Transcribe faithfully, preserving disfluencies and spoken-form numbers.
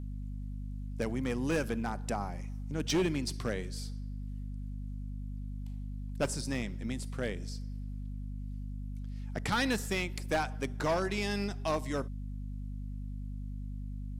that we may live and not die. You know, Judah means praise. That's his name. It means praise. I kind of think that the guardian of your